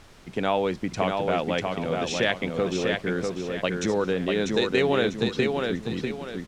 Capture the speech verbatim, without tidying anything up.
It can always be talked about, like, you know, the Shaq and Kobe Lakers, like Jordan. They want to, they want to,